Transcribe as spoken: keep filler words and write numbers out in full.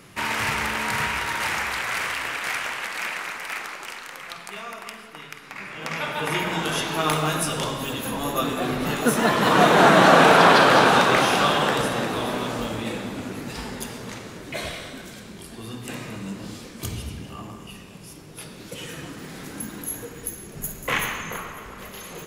Ja, richtig. Wir versuchen in der Schikane reinzubauen für die Frauen, da die Qualität sind. Schauen, dass die Frauen immer wieder. So sind die anderen nicht die Namen, ich weiß.